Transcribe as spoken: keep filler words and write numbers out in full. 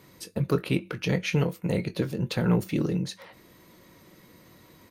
implicate projection of negative internal feelings.